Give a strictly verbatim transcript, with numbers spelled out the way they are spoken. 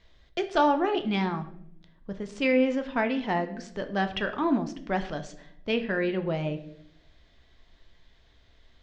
It's all right now." With a series of hearty hugs that left her almost breathless, they hurried away.